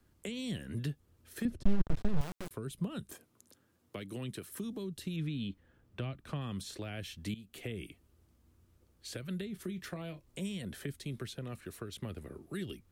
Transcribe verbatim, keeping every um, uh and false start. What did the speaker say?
and fifteen percent off the first month by going to FuboTV.com slash DK. Seven-day free trial and fifteen percent off your first month of a really